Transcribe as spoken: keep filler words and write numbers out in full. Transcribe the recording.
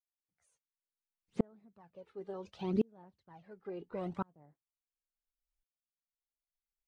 Fill her bucket with old candy left by her great-grandfather.